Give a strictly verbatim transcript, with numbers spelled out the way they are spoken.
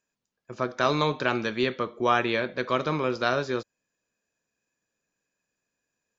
Afectar el nou tram de via pecuària d'acord amb les dades i els